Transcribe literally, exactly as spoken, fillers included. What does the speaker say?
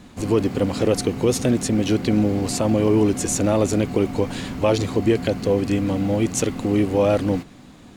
Vodi prema Hrvatskoj Kostajnici, međutim u samoj ovoj ulici se nalaze nekoliko važnih objekata. Ovdje imamo i crkvu i vojarnu.